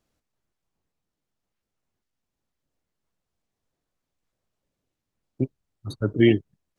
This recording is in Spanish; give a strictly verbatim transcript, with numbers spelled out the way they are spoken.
Hasta abril.